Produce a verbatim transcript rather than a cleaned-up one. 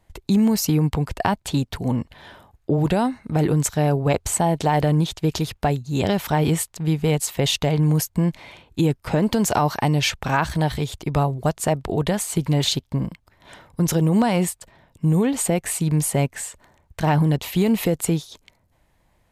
immuseum punkt a t tun. Oder, weil unsere Website leider nicht wirklich barrierefrei ist, wie wir jetzt feststellen mussten, ihr könnt uns auch eine Sprachnachricht über WhatsApp oder Signal schicken. Unsere Nummer ist null sechs sieben sechs drei vier vier